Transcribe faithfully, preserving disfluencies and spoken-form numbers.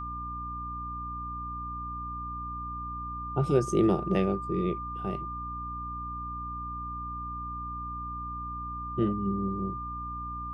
あ、そうです。今、大学、はい。うん。